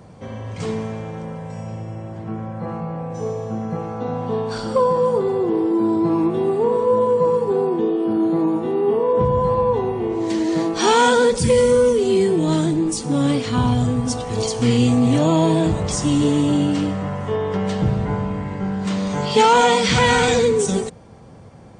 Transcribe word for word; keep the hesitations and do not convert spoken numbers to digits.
How do you want my hand between your teeth? Your hands are